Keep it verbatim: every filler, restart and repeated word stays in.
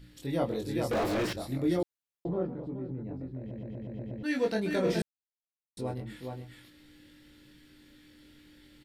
что я, блядь, я, блядь, либо я угрожу, кто без меня. Ну и вот они, короче, в плане, в плане.